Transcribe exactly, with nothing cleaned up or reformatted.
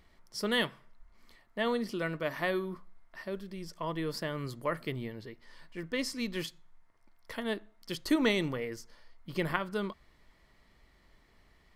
So now, now we need to learn about how how do these audio sounds work in Unity. There's basically there's kind of there's two main ways you can have them.